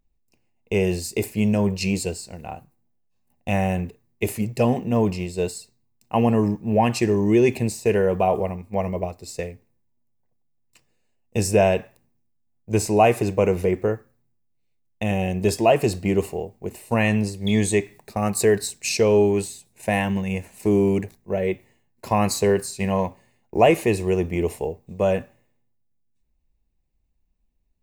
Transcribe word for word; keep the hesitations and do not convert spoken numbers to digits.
is if you know Jesus or not. And if you don't know Jesus, I want to want you to really consider about what I'm what I'm about to say. Is that this life is but a vapor, and this life is beautiful with friends, music, concerts, shows, family, food, right? Concerts, you know, life is really beautiful, but